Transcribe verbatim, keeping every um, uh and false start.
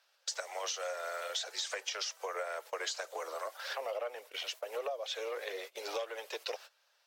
Estamos uh, satisfechos por, uh, por este acuerdo, ¿no? Una gran empresa española va a ser eh, indudablemente